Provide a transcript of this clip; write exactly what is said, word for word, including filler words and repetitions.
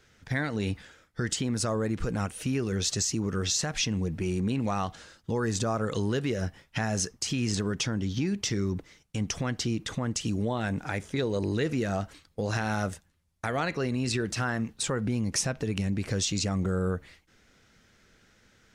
Apparently, her team is already putting out feelers to see what a reception would be. Meanwhile, Lori's daughter, Olivia, has teased a return to YouTube in twenty twenty-one. I feel Olivia will have, ironically, an easier time sort of being accepted again because she's younger.